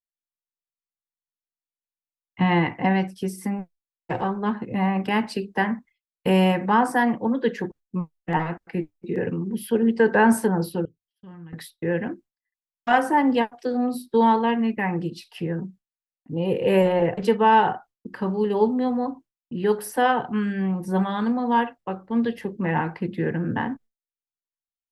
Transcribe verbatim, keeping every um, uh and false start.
E, evet, kesin. Allah e, gerçekten e, bazen onu da çok merak ediyorum. Bu soruyu da ben sana sor sormak istiyorum. Bazen yaptığımız dualar neden gecikiyor? Hani, e, acaba kabul olmuyor mu? Yoksa hmm, zamanı mı var? Bak, bunu da çok merak ediyorum ben.